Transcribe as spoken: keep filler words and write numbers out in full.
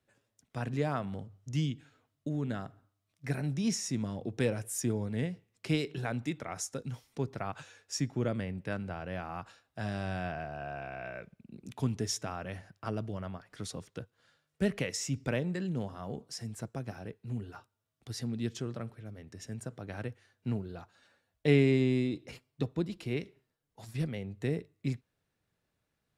parliamo di una grandissima operazione che l'antitrust non potrà sicuramente andare a eh, contestare alla buona Microsoft, perché si prende il know-how senza pagare nulla, possiamo dircelo tranquillamente, senza pagare nulla. E, e dopodiché ovviamente il